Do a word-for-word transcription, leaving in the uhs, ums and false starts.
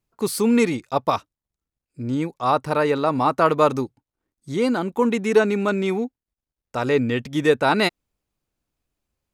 ಸಾಕು ಸುಮ್ನಿರಿ ಅಪ್ಪ, ನೀವ್ ಆ ಥರ ಎಲ್ಲ ಮಾತಾಡ್ಬಾರ್ದು. ಏನ್ ಅನ್ಕೊಂಡಿದೀರ ನಿಮ್ಮನ್ ನೀವು? ತಲೆ ನೆಟ್ಗಿದೆ ತಾನೇ?!